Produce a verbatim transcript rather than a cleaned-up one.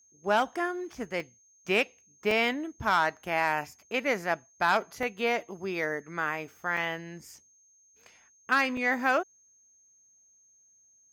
Welcome to the Dick Den Podcast. It is about to get weird, my friends. I'm your host.